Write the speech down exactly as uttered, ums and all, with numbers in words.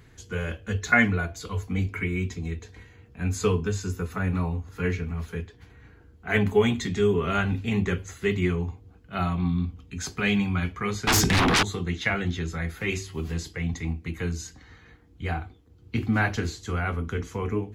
the a time lapse of me creating it, and so this is the final version of it. I'm going to do an in-depth video um, explaining my process and also the challenges I faced with this painting, because yeah, it matters to have a good photo.